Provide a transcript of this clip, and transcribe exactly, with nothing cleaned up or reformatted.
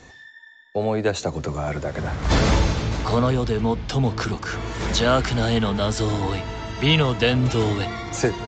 思い出したことがあるだけだ。この世で最も黒く邪悪な絵の謎を追い、美の殿堂へ。